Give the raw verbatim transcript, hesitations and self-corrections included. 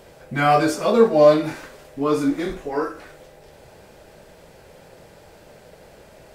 Now this other one was an import.